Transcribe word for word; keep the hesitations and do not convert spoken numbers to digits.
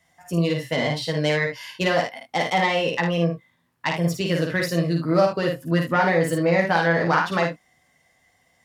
expecting you to finish, and they were, you know, and, and I, I mean, I can speak as a person who grew up with with runners and marathon and watching my